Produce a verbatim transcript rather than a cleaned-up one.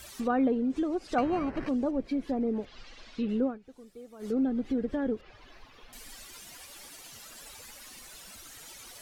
వాళ్ళ ఇంట్లో స్టవ్ ఆపకుండా వచ్చేసానేమో. ఇల్లు అంటుకుంటే వాళ్ళు నన్ను తిడతారు.